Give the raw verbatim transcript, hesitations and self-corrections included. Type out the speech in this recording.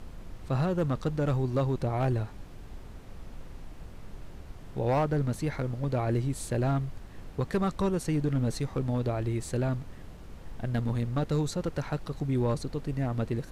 فهذا ما قدره الله تعالى. ووعد المسيح الموعود عليه السلام، وكما قال سيدنا المسيح الموعود عليه السلام أن مهمته ستتحقق بواسطة نعمة